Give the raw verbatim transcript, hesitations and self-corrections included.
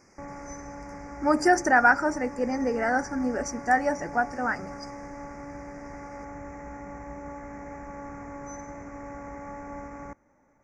Muchos trabajos requieren de grados universitarios de cuatro años.